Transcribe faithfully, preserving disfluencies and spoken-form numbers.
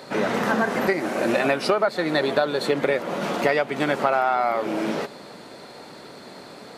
Sí, en el P S O E va a ser inevitable siempre que haya opiniones para